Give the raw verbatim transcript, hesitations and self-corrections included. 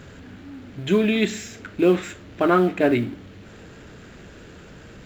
Juluis loves Panang Curry